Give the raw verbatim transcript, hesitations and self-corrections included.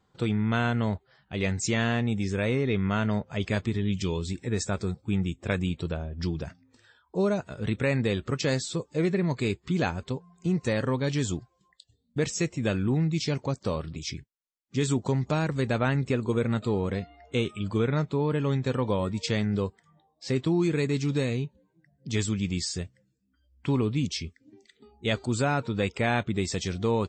in mano agli anziani di Israele, in mano ai capi religiosi, ed è stato quindi tradito da Giuda. Ora riprende il processo e vedremo che Pilato interroga Gesù. Versetti dall'undici al quattordici. Gesù comparve davanti al governatore e il governatore lo interrogò dicendo: «Sei tu il re dei Giudei?» Gesù gli disse: «Tu lo dici». E accusato dai capi dei sacerdoti